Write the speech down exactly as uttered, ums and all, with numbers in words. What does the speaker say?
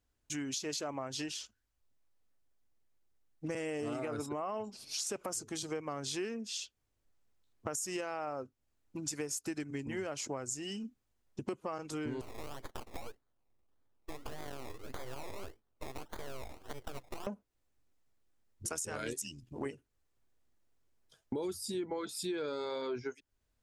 je cherche à manger. Mais Ah, c'est- également, je sais pas ce que je vais manger parce qu'il y a une diversité de menus à choisir. Je peux prendre Mm. ça, c'est à Ouais. midi. Oui. Moi aussi, moi aussi, euh, je vis